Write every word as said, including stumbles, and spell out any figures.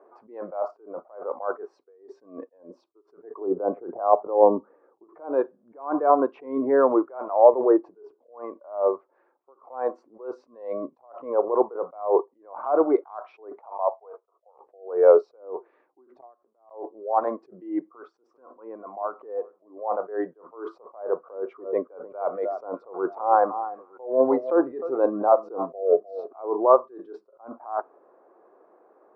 to be invested in the private market space and, and specifically venture capital. And we've kind of gone down the chain here, and we've gotten all the way to this point of, for clients listening, talking a little bit about, you know, how do we actually come up with the portfolio? So we've talked about wanting to be persistently in the market. We want a very diversified approach. We think that that makes sense over time. But when we start to get to the nuts and bolts, I would love to just unpack